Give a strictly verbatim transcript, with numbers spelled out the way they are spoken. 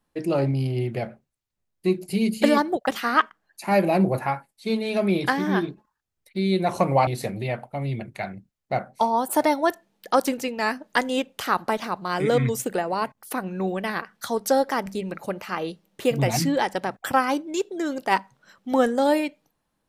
เพชรเลยมีแบบที่ที่ที่เป็นร้านหมูกระทะใช่เป็นร้านหมูกระทะที่นี่ก็มีอ่าที่ที่นครวัดมีเสียมเรียบก็มีเหมือนกันแบบอ๋อแสดงว่าเอาจริงๆนะอันนี้ถามไปถามมาเริ่มอืมอืมรู้สึกแล้วว่าฝั่งนู้นอ่ะเขาเจอการกินเหมือนคนไทยเพียงแต่เหมือนชื่ออาจจะแบบคล้ายนิดนึงแต่เหมือนเลย